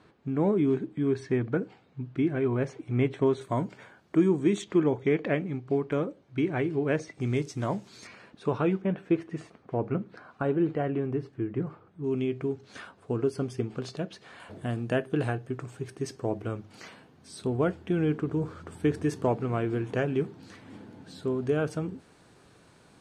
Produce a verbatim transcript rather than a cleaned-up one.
No usable BIOS image was found. Do you wish to locate and import a BIOS image now? So how you can fix this problem, I will tell you in this video. You need to follow some simple steps and that will help you to fix this problem. So what you need to do to fix this problem, I will tell you. So there are some